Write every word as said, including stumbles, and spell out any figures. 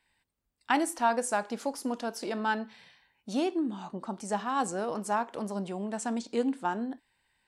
Eines Tages sagt die Fuchsmutter zu ihrem Mann: »Jeden Morgen kommt dieser Hase und sagt unseren Jungen, dass er mich irgendwann